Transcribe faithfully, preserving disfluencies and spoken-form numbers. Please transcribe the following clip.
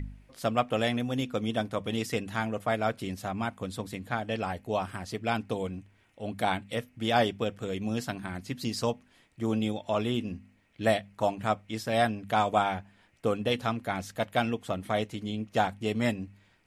สำหรับตัวแรงในมื้อนี้ก็มีดังต่อไปนี้เส้นทางรถไฟลาวจีนสามารถขนส่งสินค้าได้หลายกว่าห้าสิบล้านตนองค์การ เอฟ บี ไอ เปิดเผยมื้อสังหารสิบสี่ศพอยู่นิวออร์ลีนและกองทัพอิสราเอลกล่าวว่าตนได้ทำการสกัดกั้นลูกศรไฟที่ยิงจากเยเมน